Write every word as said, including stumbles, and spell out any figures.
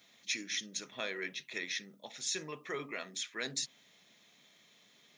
Institutions of higher education offer similar programs for entities